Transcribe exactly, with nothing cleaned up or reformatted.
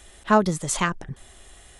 How does this happen?